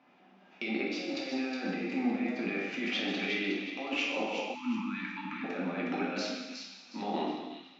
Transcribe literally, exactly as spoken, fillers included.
In ancient China, dating back to the fifth century, pawn shops owned by open and by Buddha's monks